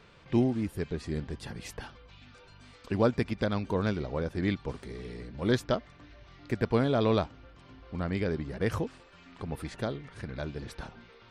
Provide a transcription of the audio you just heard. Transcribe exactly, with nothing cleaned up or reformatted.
tu vicepresidente chavista. Igual te quitan a un coronel de la Guardia Civil porque molesta, que te ponen la Lola, una amiga de Villarejo, como fiscal general del Estado.